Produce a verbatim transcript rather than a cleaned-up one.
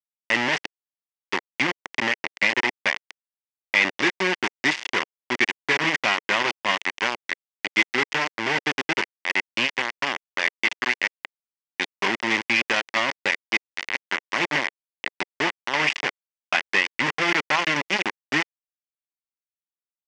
and messages you connect and expect. And listeners of this show will get a seventy-five dollars sponsored voucher to get your talk more visibility at Indeed dot com slash history extra. Just go to Indeed dot com slash history extra right now and support our show by saying you heard about Indeed.